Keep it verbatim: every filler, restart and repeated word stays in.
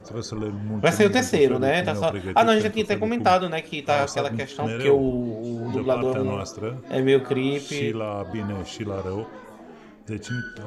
Vai ser, vai ser o terceiro, né? Tá só... Ah, não, a gente já tinha até comentado, né? Que tá aquela questão que o, o dublador é meio creepy.